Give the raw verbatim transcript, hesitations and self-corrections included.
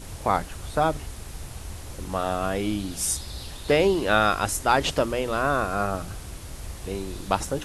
aquático, sabe? Mas tem a, a cidade também lá, a, tem bastante